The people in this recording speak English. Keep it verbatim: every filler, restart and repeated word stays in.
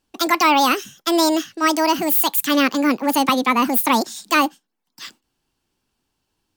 and got diarrhea. And then my daughter, who was six, came out and got, with her baby brother, who was three, go,